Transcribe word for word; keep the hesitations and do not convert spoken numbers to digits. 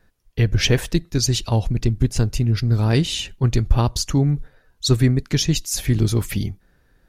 Er beschäftigte sich auch mit dem Byzantinischen Reich und dem Papsttum sowie mit Geschichtsphilosophie.